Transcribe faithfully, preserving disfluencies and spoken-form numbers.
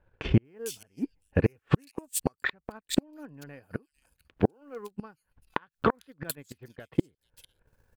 खेलभरि रेफ्रीको पक्षपातपूर्ण निर्णयहरू पूर्ण रूपमा आक्रोशित गर्ने किसिमका थिए।